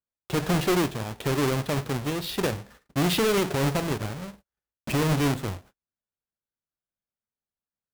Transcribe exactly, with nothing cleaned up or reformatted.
개통 서류죠. 개고 영장 통지 실행. 이 실행이 권고합니다. 비용 준수.